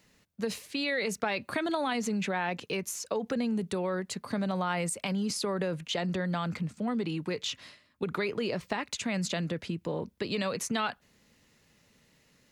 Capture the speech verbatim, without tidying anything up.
The fear is by criminalizing drag, it's opening the door to criminalize any sort of gender nonconformity, which would greatly affect transgender people. But, you know, it's not